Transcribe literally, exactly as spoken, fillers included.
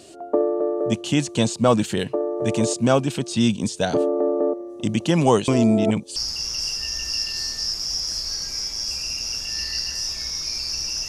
The kids can smell the fear. They can smell the fatigue in staff. It became worse. In, you know,